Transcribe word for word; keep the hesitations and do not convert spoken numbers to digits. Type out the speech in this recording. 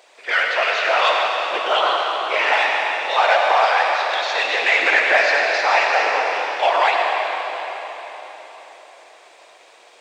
Appearance on the show. Yeah. What a prize. Send your name and address at the side label. All right.